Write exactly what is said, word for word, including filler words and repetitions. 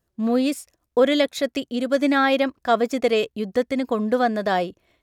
മുയിസ് ഒരു ലക്ഷത്തി ഇരുപതിനായിരം കവചിതരെ യുദ്ധത്തിന് കൊണ്ടുവന്നതായി